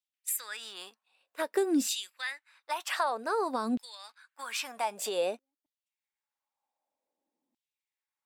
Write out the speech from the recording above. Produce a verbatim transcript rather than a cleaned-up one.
所以他更喜欢来吵闹王国过圣诞节。